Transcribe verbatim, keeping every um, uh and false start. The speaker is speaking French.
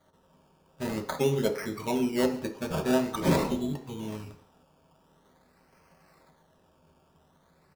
On trouve la plus grande gamme de conserves de Chili au monde.